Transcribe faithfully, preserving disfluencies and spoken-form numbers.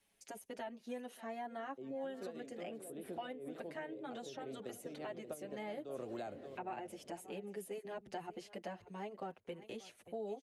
dass wir dann hier eine Feier nachholen, so mit den engsten Freunden, Bekannten und das ist schon so ein bisschen traditionell. Aber als ich das eben gesehen habe, da habe ich gedacht, mein Gott, bin ich froh,